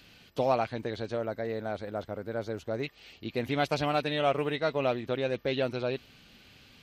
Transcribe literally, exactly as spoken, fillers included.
toda la gente que se ha echado en la calle en las, en las carreteras de Euskadi, y que encima esta semana ha tenido la rúbrica con la victoria de Pello antes de ayer.